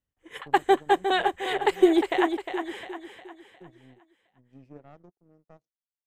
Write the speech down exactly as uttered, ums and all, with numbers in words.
de gerar documentação